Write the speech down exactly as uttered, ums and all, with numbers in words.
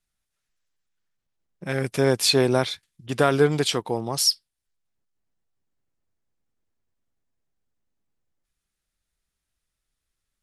Evet, evet, şeyler. Giderlerin de çok olmaz.